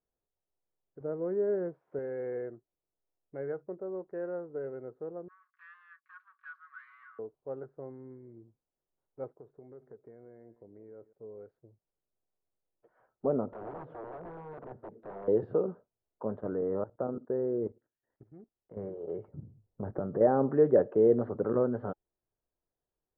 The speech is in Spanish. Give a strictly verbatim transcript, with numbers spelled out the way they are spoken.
¿Qué tal? Oye, este, me habías contado que eras de Venezuela, ¿no? ¿O ¿Cuáles son las costumbres que tienen, comidas, todo eso? Bueno, también respecto a eso, cónchale, es bastante, Ujú. eh, bastante amplio, ya que nosotros los venezolanos